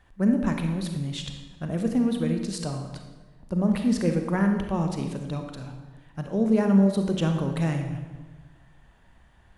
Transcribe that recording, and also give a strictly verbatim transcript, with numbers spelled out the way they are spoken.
When the packing was finished and everything was ready to start, the monkeys gave a grand party for the doctor, and all the animals of the jungle came.